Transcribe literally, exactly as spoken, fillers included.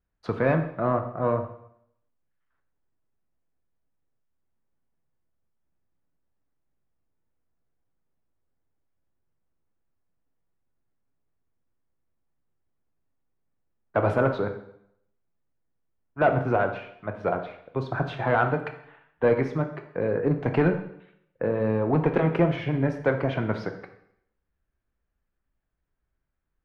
بس فاهم، اه اه. طب هسألك سؤال. لا ما تزعلش ما تزعلش، بص ما حدش في حاجة عندك، ده جسمك، آه انت كده، آه وانت بتعمل كده مش عشان الناس، انت بتعمل كده عشان نفسك.